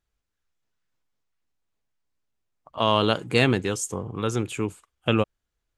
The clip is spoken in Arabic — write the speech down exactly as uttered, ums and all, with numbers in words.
اه لا جامد يا اسطى، لازم تشوف. حلو.